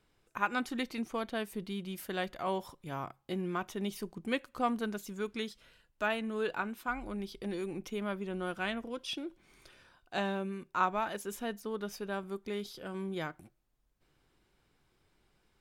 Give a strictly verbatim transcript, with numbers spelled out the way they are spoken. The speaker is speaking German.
Hat natürlich den Vorteil für die, die vielleicht auch ja in Mathe nicht so gut mitgekommen sind, dass sie wirklich bei Null anfangen und nicht in irgendein Thema wieder neu reinrutschen. Ähm, aber es ist halt so, dass wir da wirklich, ähm, ja,